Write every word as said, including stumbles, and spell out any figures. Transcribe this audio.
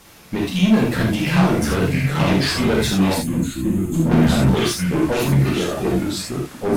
Mit ihnen kann die Karte, die dem Spieler zunächst unrüsten, aufgelegt werden.